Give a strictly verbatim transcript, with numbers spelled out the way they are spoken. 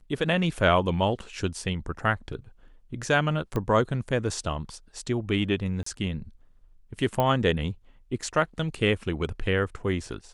If in any fowl the moult should seem protracted, examine it for broken feather stumps still beaded in the skin. If you find any, extract them carefully with a pair of tweezers.